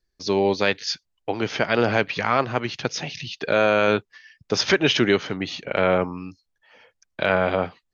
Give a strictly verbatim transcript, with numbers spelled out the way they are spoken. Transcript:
So seit ungefähr eineinhalb Jahren habe ich tatsächlich äh, das Fitnessstudio für mich ähm, äh,